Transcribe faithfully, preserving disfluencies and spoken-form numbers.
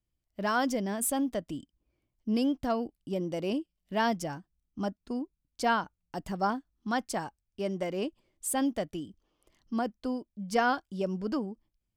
ರಾಜನ ಸಂತತಿ ನಿಂಗ್ಥೌ ಎಂದರೆ ರಾಜ ಮತ್ತು ಚ ಅಥವಾ ಮಚ ಎಂದರೆ ಸಂತತಿ ಮತ್ತು ಜ ಎಂಬುದು